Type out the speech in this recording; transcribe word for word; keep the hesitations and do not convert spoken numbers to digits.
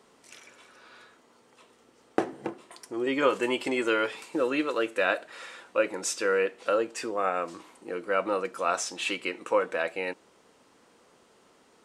And there you go. Then you can either, you know, leave it like that, or you can stir it. I like to, um, you know, grab another glass and shake it and pour it back in.